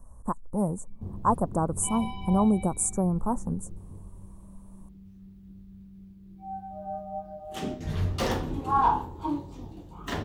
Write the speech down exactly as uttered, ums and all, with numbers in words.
Fact is, I kept out of sight and only got stray impressions.